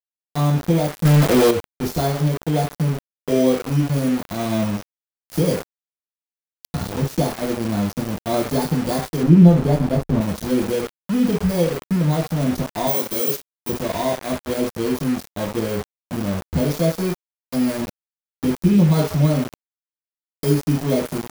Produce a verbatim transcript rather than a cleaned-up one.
um, collection or the Silent Hill collection or even um, shit. Uh, what's that other thing I was thinking? Uh, Jack and Dexter. You remember Jack and Dexter one, it's really good. You can play the Kingdom Hearts one to all of those, which are all up-res versions of the, you know, predecessors. And the Kingdom Hearts one H D collection